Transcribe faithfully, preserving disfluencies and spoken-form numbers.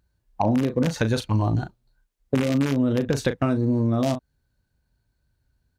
அவங்களே கூட சஜஸ்ட் பண்ணுவாங்க. இது வந்து உங்கள் லேட்டஸ்ட் டெக்னாலஜினால